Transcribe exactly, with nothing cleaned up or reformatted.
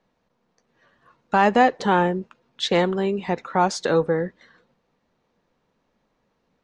By that time Chamling had crossed over